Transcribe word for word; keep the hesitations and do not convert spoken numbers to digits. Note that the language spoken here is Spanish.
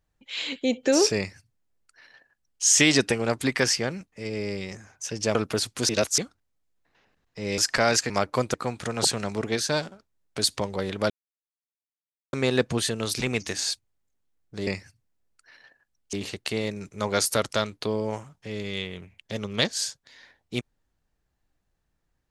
¿Y tú? Sí. Sí, yo tengo una aplicación, eh, se llama el presupuesto Lazio. Eh, es cada vez que me compro, compro, no sé, una hamburguesa, pues pongo ahí el valor. También le puse unos límites. Le dije que n- no gastar tanto eh, en un mes. Y